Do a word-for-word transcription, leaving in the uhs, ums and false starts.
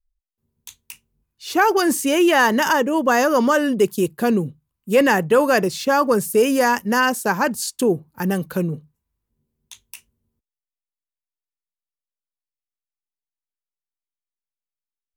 Shagon siyayya na Ado Bayero Mall da ke Kano yana daura da shagon siyayya na Sahad Store a nan Kano.